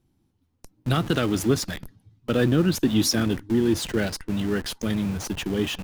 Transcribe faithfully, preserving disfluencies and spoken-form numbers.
Not that I was listening, but I noticed that you sounded really stressed when you were explaining the situation.